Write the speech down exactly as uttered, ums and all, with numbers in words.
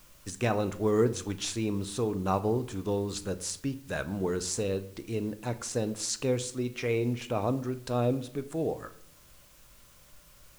His gallant words, which seem so novel to those that speak them, were said in accents scarcely changed a hundred times before.